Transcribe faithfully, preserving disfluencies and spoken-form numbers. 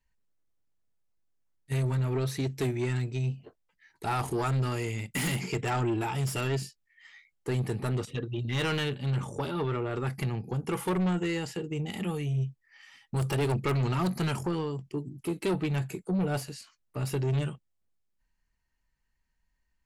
Eh, bueno, bro, sí estoy bien aquí. Estaba jugando eh, G T A Online, ¿sabes? Estoy intentando hacer dinero en el, en el juego, pero la verdad es que no encuentro forma de hacer dinero y me gustaría comprarme un auto en el juego. ¿Tú qué, qué opinas? ¿Qué, cómo lo haces para hacer dinero?